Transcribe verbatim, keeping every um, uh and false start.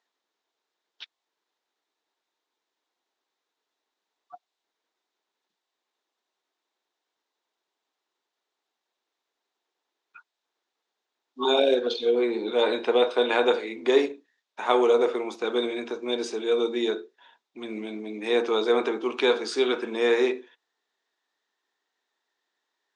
لا يا بشوية، لأ أنت بقى تخلّي هدفك الجاي، تحوّل هدفك المستقبلي من إن أنت تمارس الرياضة ديّة من من من إن هي تبقى زي ما أنت بتقول كده في صيغة إن هي إيه